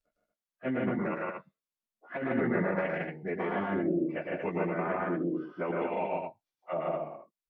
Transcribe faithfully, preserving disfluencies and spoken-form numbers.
ให้มันให้มันเป็นแบบในบ้านดูแขกคนในบ้านดูแล้วก็เอ่อ